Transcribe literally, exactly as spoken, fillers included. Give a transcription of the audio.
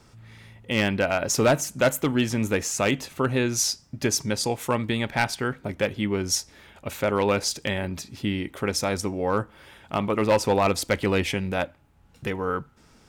And uh, so that's that's the reasons they cite for his dismissal from being a pastor, like that he was a Federalist and he criticized the war. Um, but there's also a lot of speculation that they were